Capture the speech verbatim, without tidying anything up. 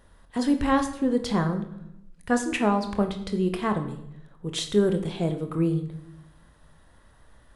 As we passed through the town, Cousin Charles pointed to the academy, which stood at the head of a green.